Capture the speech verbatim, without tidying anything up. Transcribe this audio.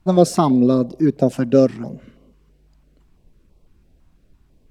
Den var samlad utanför dörren.